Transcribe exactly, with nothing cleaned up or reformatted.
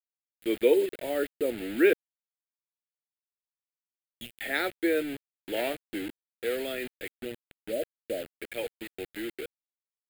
So those are some risks. There have been lawsuits, airlines making websites to help people do this.